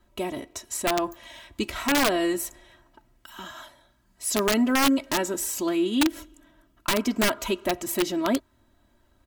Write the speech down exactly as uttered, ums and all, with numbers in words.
get it. So because uh, surrendering as a slave, I did not take that decision lightly.